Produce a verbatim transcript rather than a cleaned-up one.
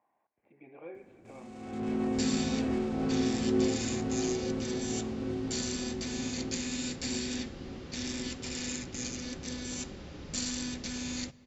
Тебе нравится там?